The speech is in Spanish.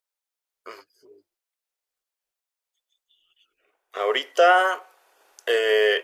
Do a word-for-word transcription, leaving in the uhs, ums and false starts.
Ujú. Ahorita, eh,